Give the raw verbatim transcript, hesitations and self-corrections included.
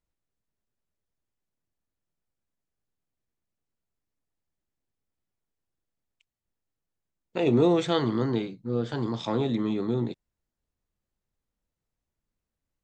那有没有像你们哪个像你们行业里面有没有哪